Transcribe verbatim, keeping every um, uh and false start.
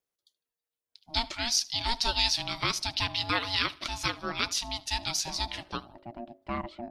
De plus, il autorise une vaste cabine arrière préservant l'intimité de ses occupants.